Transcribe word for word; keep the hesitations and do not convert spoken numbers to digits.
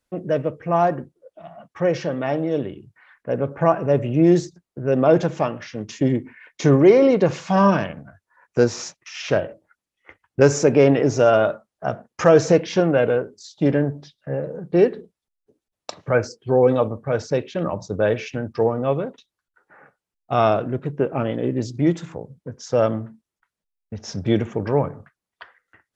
they've applied uh, pressure manually. They've, they've used the motor function to, to really define this shape. This, again, is a, a pro-section that a student uh, did, pro drawing of a pro-section, observation and drawing of it. Uh, look at the, I mean, it is beautiful. It's, um, it's a beautiful drawing.